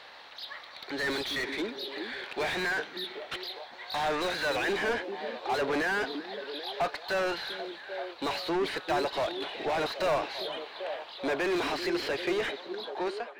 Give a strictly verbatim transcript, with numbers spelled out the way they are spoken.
زي ما انتم شايفين، واحنا هنروح زرعينها على بناء اكتر محصول في التعليقات، وهنختار ما بين المحاصيل الصيفية كوسة